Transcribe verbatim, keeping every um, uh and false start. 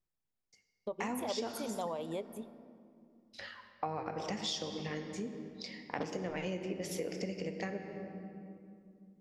طب انتي او قابلتي شخص. النوعيات دي؟ اه قابلتها في الشغل عندي، قابلت النوعيه دي، بس قلت لك اللي بتعمل